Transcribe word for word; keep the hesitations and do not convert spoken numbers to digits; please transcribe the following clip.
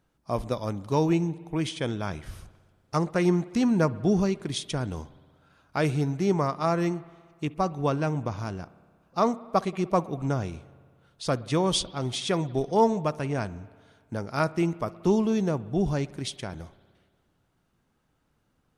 of the ongoing Christian life. Ang taimtim na buhay Kristiyano ay hindi maaaring ipagwalang bahala. Ang pakikipag-ugnay sa Diyos ang siyang buong batayan ng ating patuloy na buhay Kristiyano.